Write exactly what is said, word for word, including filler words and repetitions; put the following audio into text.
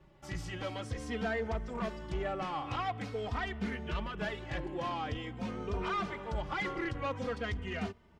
සිසිලම සිසිලයි වතුරත් කියලා ආපිකෝ හයිබ්‍රිඩ් නමදයි ඇහුවා ඒගොල්ලෝ ආපිකෝ හයිබ්‍රිඩ් වතුර ටැංකිය